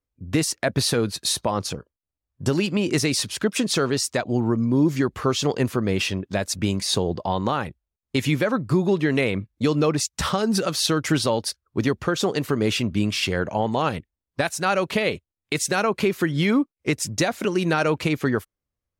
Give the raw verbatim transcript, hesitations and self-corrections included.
this episode's sponsor. Delete Me is a subscription service that will remove your personal information that's being sold online. If you've ever Googled your name, you'll notice tons of search results with your personal information being shared online. That's not okay. It's not okay for you. It's definitely not okay for your